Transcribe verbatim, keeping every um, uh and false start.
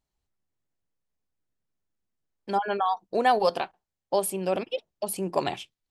No, no, no, una u otra. O sin dormir o sin comer.